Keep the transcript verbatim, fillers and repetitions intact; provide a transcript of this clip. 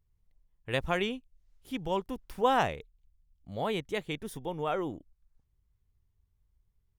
Referee, সি বলটো থুৱায়। মই এতিয়া সেইটো চুব নোৱাৰোঁ।